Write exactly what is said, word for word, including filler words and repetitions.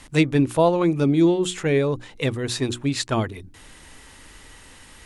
They've been following the mule's trail ever since we started.